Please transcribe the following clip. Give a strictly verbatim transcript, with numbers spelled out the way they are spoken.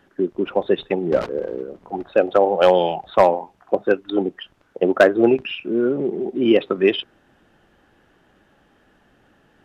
que, que os conselhos têm melhor. Como dissemos, é um, é um, são concertos únicos, em locais únicos, e esta vez